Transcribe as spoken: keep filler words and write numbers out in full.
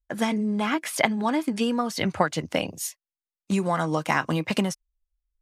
the next and one of the most important things you want to look at when you're picking a